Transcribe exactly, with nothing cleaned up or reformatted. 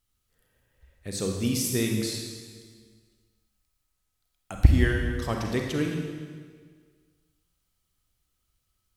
And so these things appear contradictory,